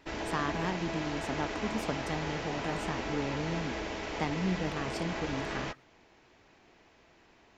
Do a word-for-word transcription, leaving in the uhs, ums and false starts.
สาระดีๆสำหรับผู้ที่สนใจในโหราศาสตร์ยูเรเนียมแต่ไม่มีเวลาเช่นคุณนะคะ